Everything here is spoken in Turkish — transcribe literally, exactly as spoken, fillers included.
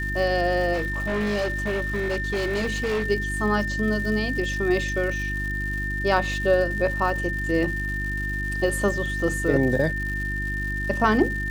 Ee, Konya tarafındaki, Nevşehir'deki sanatçının adı neydi? Şu meşhur yaşlı vefat etti. Ee, saz ustası. Benim de. Efendim?